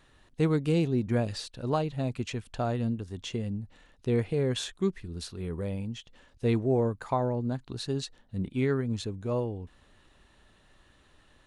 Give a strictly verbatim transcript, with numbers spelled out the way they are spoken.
They were gaily dressed, a light handkerchief tied under the chin, their hair scrupulously arranged. They wore coral necklaces and earrings of gold.